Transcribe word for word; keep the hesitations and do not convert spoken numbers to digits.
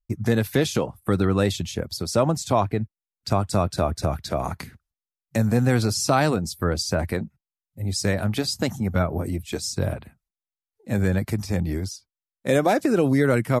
beneficial for the relationship. So someone's talking, talk, talk, talk, talk, talk. And then there's a silence for a second. And you say, I'm just thinking about what you've just said. And then it continues. And it might be a little weird,